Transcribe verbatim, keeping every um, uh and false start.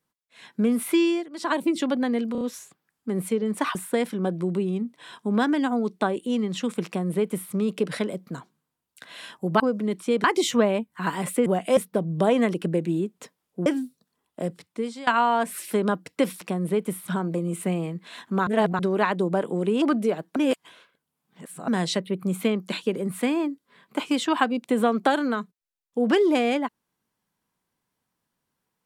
منصير مش عارفين شو بدنا نلبس، منصير نسح الصيف المدبوبين وما منعود طايقين نشوف الكنزات السميكة بخلقتنا، وبعوي بنتياب بعد شوي عأساس وقاس ضبينا الكبابيت، وإذ بتجي عاصفة ما بتف كنزات السهم بنيسان مع رعد ورعد وبرق وريح وبدي عطني ما شتوة نيسان بتحكي الإنسان بتحكي شو حبيبتي زنطرنا. وبالليل